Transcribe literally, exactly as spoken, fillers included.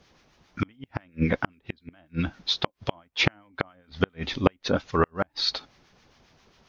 Li Heng and his men stopped by Chao Gai's village later for a rest.